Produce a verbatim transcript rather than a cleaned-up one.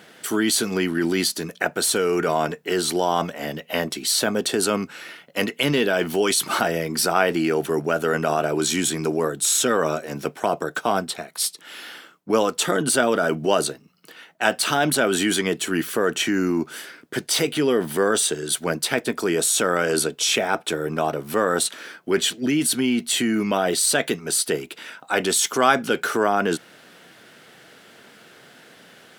recently released an episode on Islam and anti-Semitism, and in it I voiced my anxiety over whether or not I was using the word surah in the proper context. Well, it turns out I wasn't. At times I was using it to refer to particular verses when technically a surah is a chapter, not a verse, which leads me to my second mistake. I described the Quran as